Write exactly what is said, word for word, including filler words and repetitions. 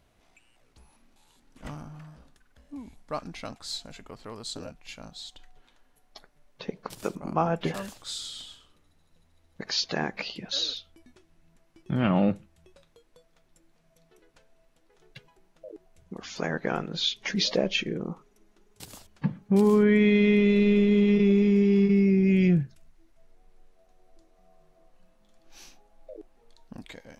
Uh, ooh, rotten chunks. I should go throw this in a chest. Take the rotten mud. Chunks. Quick stack, yes. No. More flare guns. Tree statue. Whee! Okay.